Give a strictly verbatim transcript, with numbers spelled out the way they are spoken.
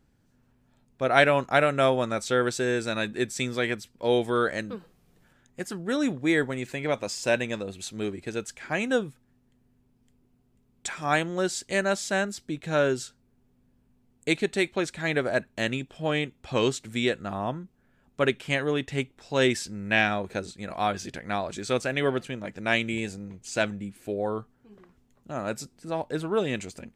But I don't I don't know when that service is, and I, it seems like it's over. And mm. it's really weird when you think about the setting of this movie, because it's kind of timeless in a sense, because it could take place kind of at any point post-Vietnam, but it can't really take place now because, you know, obviously technology. So it's anywhere between like the nineties and seventy-four. Mm-hmm. I don't know, it's, it's, all, it's really interesting.